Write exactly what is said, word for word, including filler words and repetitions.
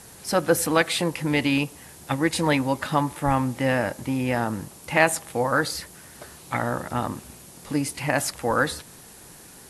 So the selection committee originally will come from the, the um, task force, our um, police task force.